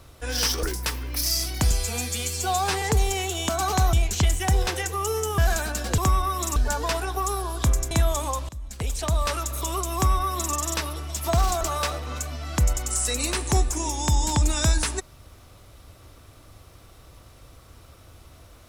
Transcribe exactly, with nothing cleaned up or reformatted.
Senin kokun özle